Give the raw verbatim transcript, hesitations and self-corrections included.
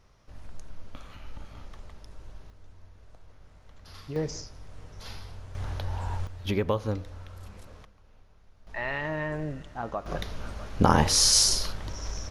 Yes. Did you get both of them? And I got them. Nice.